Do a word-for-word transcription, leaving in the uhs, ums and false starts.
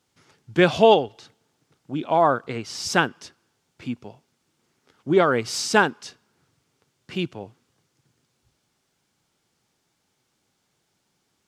Behold, we are a sent people. We are a sent people.